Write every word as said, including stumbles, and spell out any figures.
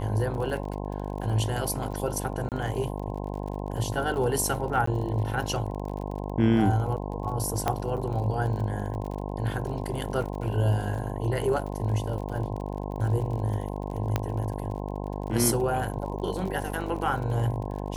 يعني زي ما بقولك انا مش لاقي اصلا وقت خالص حتى ان انا ايه اشتغل، ولسه فاضل على الامتحانات شهر. انا برضه استصعبت برضه موضوع ان ان حد ممكن يقدر يلاقي وقت انه يشتغل ما بين الانترنت وكده. بس هو ده برضه اظن بيعتمد برضه عن